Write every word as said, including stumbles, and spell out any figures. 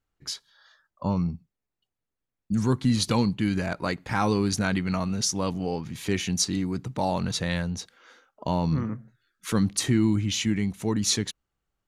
Um, rookies don't do that. Like Paolo is not even on this level of efficiency with the ball in his hands. Um, hmm. From two, he's shooting forty-six